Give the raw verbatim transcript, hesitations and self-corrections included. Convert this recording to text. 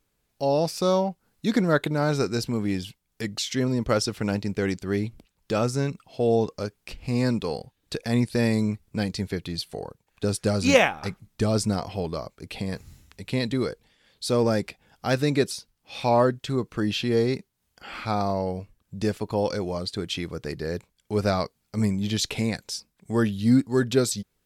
Also, you can recognize that this movie is extremely impressive for nineteen thirty-three. Doesn't hold a candle to anything nineteen fifties Ford. Just doesn't. Yeah. It does not hold up. It can't. It can't do it. So, like, I think it's hard to appreciate how difficult it was to achieve what they did without. I mean, you just can't. We're you. We're just